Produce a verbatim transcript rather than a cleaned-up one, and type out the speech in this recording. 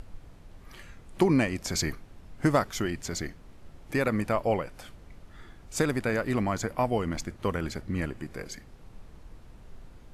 Tunne itsesi. Hyväksy itsesi. Tiedä mitä olet. Selvitä ja ilmaise avoimesti todelliset mielipiteesi.